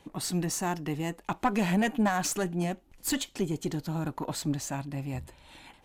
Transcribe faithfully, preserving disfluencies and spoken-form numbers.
osmdesát devět a pak hned následně, co četli děti do toho roku osmdesát devět?